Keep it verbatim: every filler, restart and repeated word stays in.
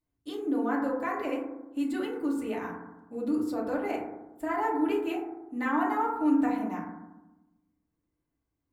ᱤᱧ ᱱᱚᱶᱟ ᱫᱳᱠᱟᱱ ᱨᱮ ᱦᱤᱡᱩᱜ ᱤᱧ ᱠᱩᱥᱤᱭᱟᱜᱼᱟ ᱾ ᱩᱫᱩᱜ ᱥᱚᱫᱚᱨ ᱨᱮ ᱥᱟᱨᱟ ᱜᱷᱩᱲᱤ ᱜᱮ ᱱᱟᱣᱟ ᱱᱟᱣᱟ ᱯᱷᱳᱱ ᱛᱟᱦᱮᱱᱟ ᱾